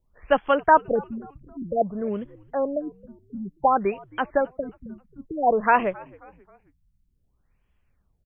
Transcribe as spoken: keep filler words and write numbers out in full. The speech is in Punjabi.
ਸਫਲਤਾ ਪ੍ਰਤੀ ਦਾ ਜਨੂੰਨ ਇਹਨਾਂ ਦੇ ਅਸਲ ਆ ਰਿਹਾ ਹੈ।